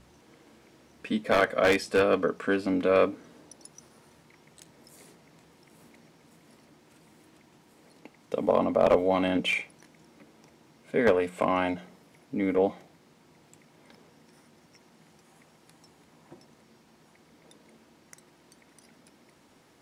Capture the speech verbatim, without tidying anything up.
Peacock Ice Dub or Prism Dub. Dub on about a one inch, fairly fine noodle.